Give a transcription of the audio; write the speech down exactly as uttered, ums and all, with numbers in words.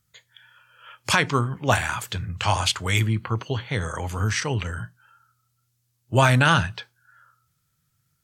Piper laughed and tossed wavy purple hair over her shoulder. Why not?